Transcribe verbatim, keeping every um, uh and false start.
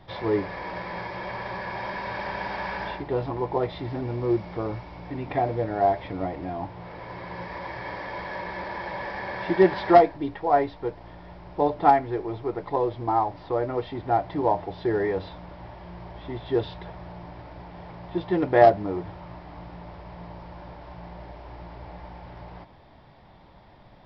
Sleep. She doesn't look like she's in the mood for any kind of interaction right now. She did strike me twice, but both times it was with a closed mouth, so I know she's not too awful serious. She's just just in a bad mood.